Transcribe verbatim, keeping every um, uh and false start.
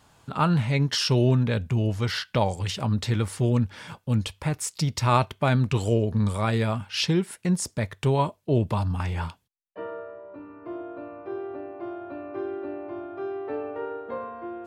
An hängt schon der doofe Storch am Telefon und petzt die Tat beim Drogenreiher, Schilfinspektor Obermeier.